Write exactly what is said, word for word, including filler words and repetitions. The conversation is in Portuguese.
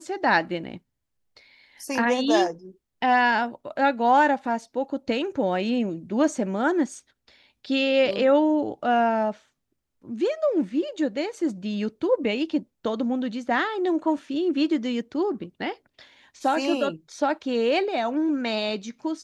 ansiedade, né? Sim, Aí, verdade. ah, agora faz pouco tempo, aí duas semanas, que Hum, eu ah, vendo um vídeo desses de YouTube aí que todo mundo diz, ai, não confia em vídeo do YouTube, né? Só que, o dout- Sim, só que ele é um médico